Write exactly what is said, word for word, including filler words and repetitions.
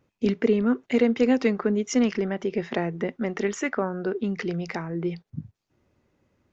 Il primo era impiegato in condizioni climatiche fredde, mentre il secondo in climi caldi.